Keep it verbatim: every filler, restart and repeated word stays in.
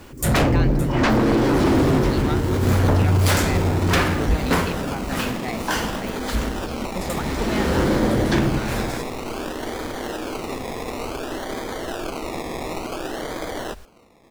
Tanto prima tiravo per terra, e per andare in testa. Insomma, come è andato?